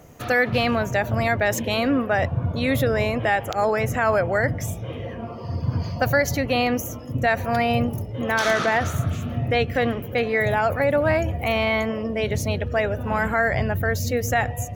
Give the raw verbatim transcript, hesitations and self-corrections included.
Third game was definitely our best game, but usually that's always how it works. The first two games, definitely not our best. They couldn't figure it out right away, and they just need to play with more heart in the first two sets.